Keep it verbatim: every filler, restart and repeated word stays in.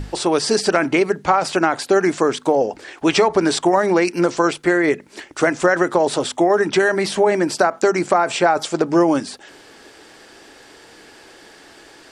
Also assisted on David Pasternak's thirty-first goal, which opened the scoring late in the first period. Trent Frederick also scored, and Jeremy Swayman stopped thirty-five shots for the Bruins.